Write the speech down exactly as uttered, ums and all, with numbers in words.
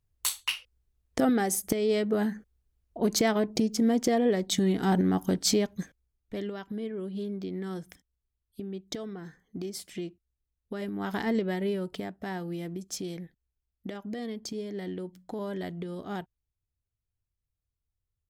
Thomas Tayebwa ocako tic macalo lacung i ot moko cik pi lwak me Ruhindi North i Mitoma District wa i mwaka alip aryo ki apar wiye abicel dok bene tye lalup kor ladwo ot.